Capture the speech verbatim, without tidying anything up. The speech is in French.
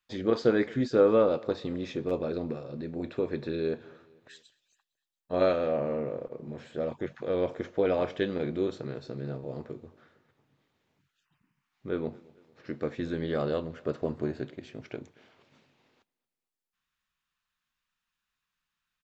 Si je bosse avec lui, ça va. Après, s'il me dit, je sais pas, par exemple, bah, débrouille-toi, fais tes. Ouais, euh, moi, je- alors que je, alors que je pourrais le racheter, le McDo, ça m'é- ça m'énerverait un peu, quoi. Mais bon, je suis pas fils de milliardaire, donc je sais pas trop à me poser cette question, je t'avoue.